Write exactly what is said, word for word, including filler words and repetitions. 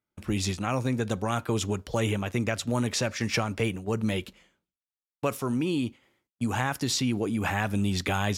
preseason. I don't think that the Broncos would play him. I think that's one exception Sean Payton would make. But for me, you have to see what you have in these guys.